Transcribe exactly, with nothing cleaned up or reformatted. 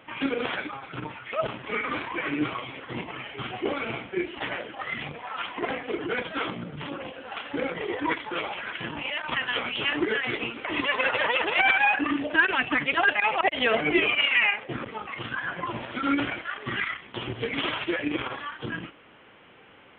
No, hasta aquí no lo tengo yo.